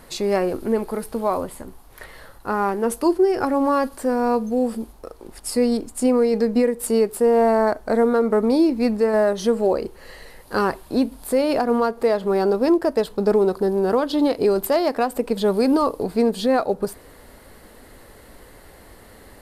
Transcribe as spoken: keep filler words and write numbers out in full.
що я ним користувалася. А наступний аромат був в цій, в цій моїй добірці, це Remember Me від Живой. А, і цей аромат теж моя новинка, теж подарунок на день народження. І оце якраз таки вже видно, він вже описав.